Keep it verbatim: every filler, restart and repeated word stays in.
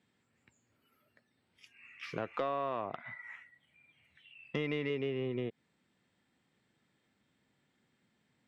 แล้วก็นี่นี่นี่นี่นี่